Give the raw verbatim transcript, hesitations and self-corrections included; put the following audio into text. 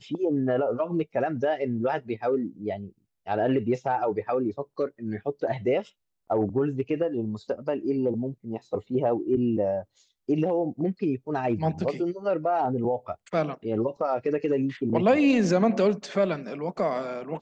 في ان رغم الكلام ده ان الواحد بيحاول يعني على الاقل بيسعى او بيحاول يفكر انه يحط اهداف او جولز كده للمستقبل، ايه اللي ممكن يحصل فيها وايه اللي ايه اللي هو ممكن يكون عايزه بغض منطقي النظر بقى عن الواقع. فعلا. يعني الواقع كده كده ليه كلمته يعني. والله زي ما انت قلت فعلا، الواقع الواقع